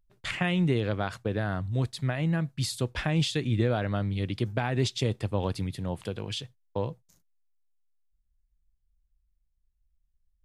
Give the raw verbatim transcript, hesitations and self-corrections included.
پنج دقیقه وقت بدم مطمئنم بیست و پنج تا ایده برای من میاری که بعدش چه اتفاقاتی میتونه افتاده باشه. خب